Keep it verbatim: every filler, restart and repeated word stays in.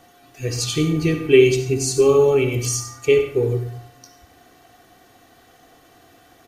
The stranger placed his sword in its scabbard.